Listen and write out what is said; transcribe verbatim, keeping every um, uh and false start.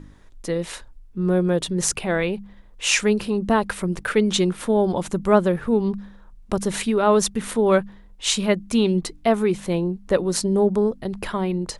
"Div," murmured Miss Carey, shrinking back from the cringing form of the brother whom, but a few hours before, she had deemed everything that was noble and kind.